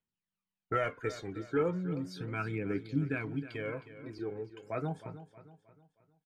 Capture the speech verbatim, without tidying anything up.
Peu après son diplôme, il se marie avec Lyda Wicker, ils auront trois enfants.